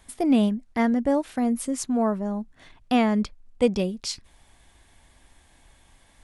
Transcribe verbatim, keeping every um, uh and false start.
the name Amabel Frances Morville, and the date.